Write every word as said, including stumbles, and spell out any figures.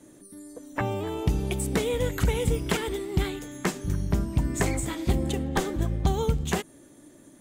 It's been a crazy kind of night since I left you on the old track.